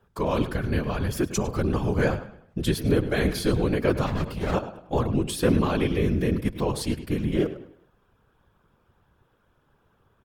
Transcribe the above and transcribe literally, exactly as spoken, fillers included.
کال کرنے والے سے چوکنا ہو گیا جس نے بینک سے ہونے کا دعویٰ کیا اور مجھ سے مالی لین دین کی توثیق کے لیے